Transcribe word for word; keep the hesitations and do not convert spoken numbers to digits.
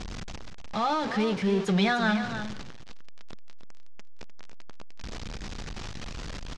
哦，可以可以，怎么样啊？